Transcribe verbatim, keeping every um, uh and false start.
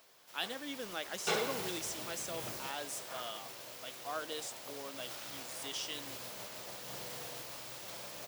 I never even, like, I still don't really see myself as, uh, like, artist or, like, musician.